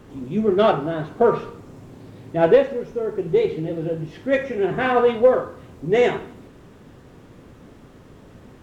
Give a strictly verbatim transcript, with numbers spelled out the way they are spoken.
You were not a nice person. Now this was their condition. It was a description of how they were. Now,